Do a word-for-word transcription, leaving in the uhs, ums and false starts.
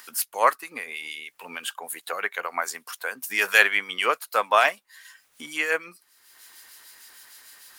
de Sporting, e pelo menos com vitória, que era o mais importante. Dia derby minhoto também. E, um,